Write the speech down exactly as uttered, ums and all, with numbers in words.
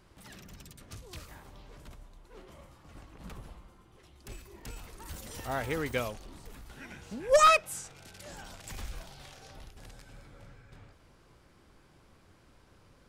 Alright, here we go. What?!